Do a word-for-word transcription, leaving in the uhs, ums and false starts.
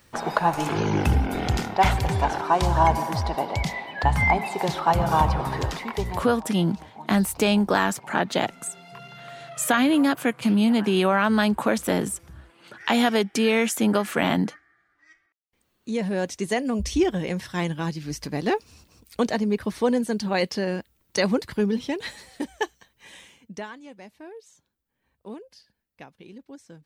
Das U K W. Das ist das freie Radio Wüstewelle. Das einzige freie Radio für Tübingen. Quilting and stained glass projects. Signing up for community or online courses. I have a dear single friend. Ihr hört die Sendung Tiere im freien Radio Wüstewelle. Und an den Mikrofonen sind heute der Hund Krümelchen, Daniel Beffers und Gabriele Busse.